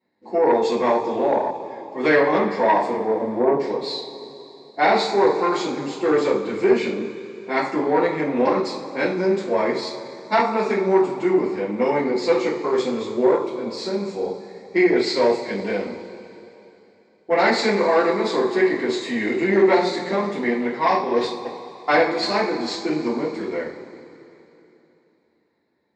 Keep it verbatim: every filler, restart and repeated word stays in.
quarrels about the law, for they are unprofitable and worthless. As for a person who stirs up division, after warning him once and then twice, have nothing more to do with him, knowing that such a person is warped and sinful, he is self-condemned. When I send Artemas or Tychicus to you, do your best to come to me in Nicopolis. I have decided to spend the winter there.